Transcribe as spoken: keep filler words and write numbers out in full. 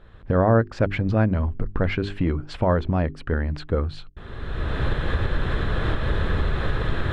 There are exceptions, I know, but precious few as far as my experience goes.